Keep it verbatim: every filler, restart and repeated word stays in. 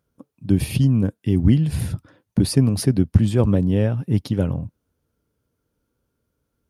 de Finn et Wilf peut s'énoncer de plusieurs manières équivalentes.